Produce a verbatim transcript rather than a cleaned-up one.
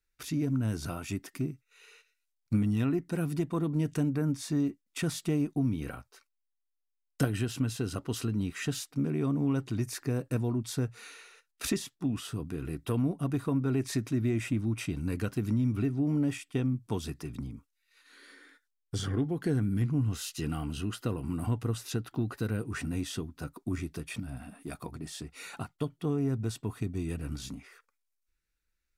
Příjemné zážitky měly pravděpodobně tendenci častěji umírat. Takže jsme se za posledních šest milionů let lidské evoluce přizpůsobili tomu, abychom byli citlivější vůči negativním vlivům než těm pozitivním. Z hluboké minulosti nám zůstalo mnoho prostředků, které už nejsou tak užitečné jako kdysi. A toto je bez pochyby jeden z nich.